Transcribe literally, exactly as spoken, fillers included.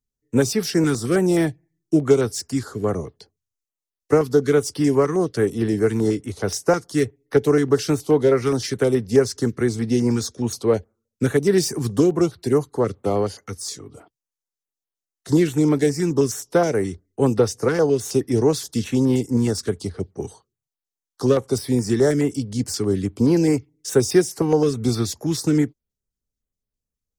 носивший название «У городских ворот». Правда, городские ворота, или вернее их остатки, которые большинство горожан считали дерзким произведением искусства, находились в добрых трех кварталах отсюда. Книжный магазин был старый, он достраивался и рос в течение нескольких эпох. Кладка с вензелями и гипсовой лепниной соседствовала с безыскусными